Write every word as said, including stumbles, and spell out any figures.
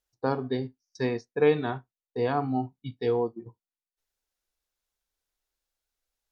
tarde se estrena Te amo y te odio.